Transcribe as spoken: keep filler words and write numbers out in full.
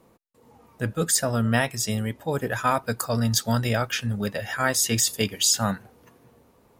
The Bookseller magazine reported HarperCollins won the auction with a high six-figure sum.